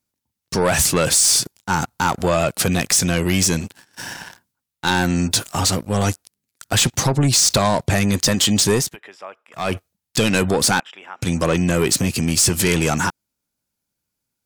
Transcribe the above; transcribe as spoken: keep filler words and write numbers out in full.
breathless at, at work for next to no reason. And I was like, well, I I should probably start paying attention to this, because I, I don't know what's actually happening, but I know it's making me severely unhappy.